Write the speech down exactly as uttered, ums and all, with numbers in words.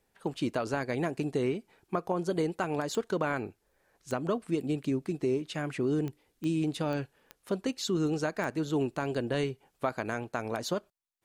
không chỉ tạo ra gánh nặng kinh tế mà còn dẫn đến tăng lãi suất cơ bản. Giám đốc Viện Nghiên cứu Kinh tế Cham Choo-eun, Lee In-chol phân tích xu hướng giá cả tiêu dùng tăng gần đây và khả năng tăng lãi suất.